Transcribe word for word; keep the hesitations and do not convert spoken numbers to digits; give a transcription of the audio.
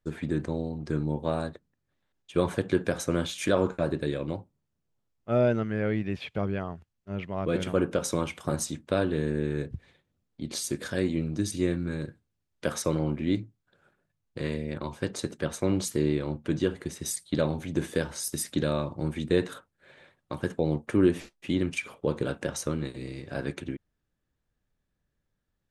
philosophie dedans, de morale. Tu vois, en fait, le personnage, tu l'as regardé d'ailleurs, non? Ouais, non, mais oui, il est super bien. Ah, je me Ouais, rappelle, tu hein. vois, le personnage principal, euh, il se crée une deuxième euh, personne en lui. Et en fait, cette personne, c'est, on peut dire que c'est ce qu'il a envie de faire, c'est ce qu'il a envie d'être. En fait, pendant tout le film, tu crois que la personne est avec lui.